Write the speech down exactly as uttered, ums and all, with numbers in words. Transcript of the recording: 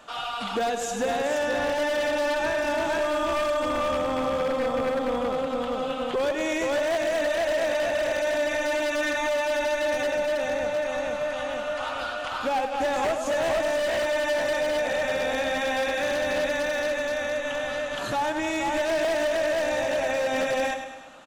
دست